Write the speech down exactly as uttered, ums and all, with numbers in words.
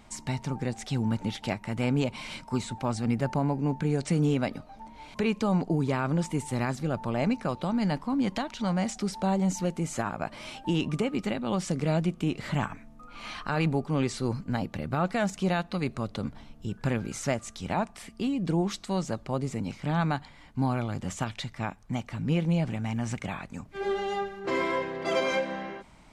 s Petrogradske umetničke akademije, koji su pozvani da pomognu pri ocenjivanju. Pritom u javnosti se razvila polemika o tome na kom je tačno mestu spaljen Sveti Sava i gde bi trebalo sagraditi hram. Ali buknuli su najpre Balkanski ratovi, potom i Prvi svetski rat i društvo za podizanje hrama moralo je da sačeka neka mirnija vremena za gradnju.